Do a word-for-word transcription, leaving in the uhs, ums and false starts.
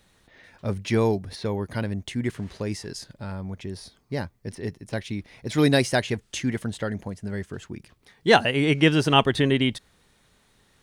of Job. So we're kind of in two different places, um, which is, yeah, it's it, it's actually, it's really nice to actually have two different starting points in the very first week. Yeah, it gives us an opportunity to